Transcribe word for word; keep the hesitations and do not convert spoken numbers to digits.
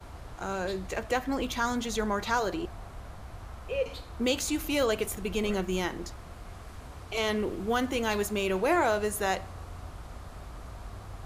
Uh, definitely challenges your mortality. It makes you feel like it's the beginning of the end. And one thing I was made aware of is that